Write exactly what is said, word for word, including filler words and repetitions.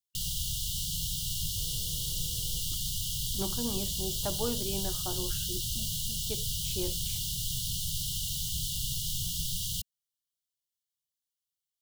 Ну, конечно, и с тобой время хорошее, и Тикет Черч.